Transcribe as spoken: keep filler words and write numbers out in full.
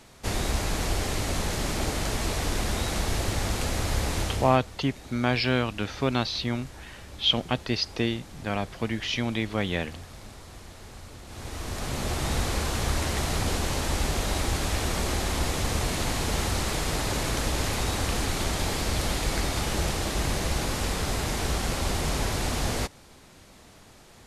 Trois types majeurs de phonation sont attestés dans la production des voyelles.